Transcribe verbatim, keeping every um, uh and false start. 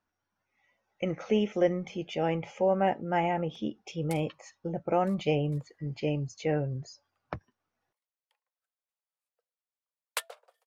In Cleveland, he joined former Miami Heat teammates LeBron James and James Jones.